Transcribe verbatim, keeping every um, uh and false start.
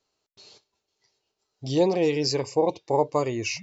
генри резерфорд про париж